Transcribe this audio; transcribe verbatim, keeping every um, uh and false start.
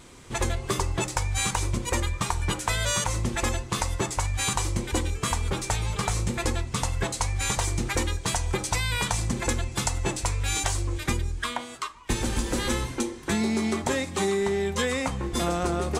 Dime que me amas.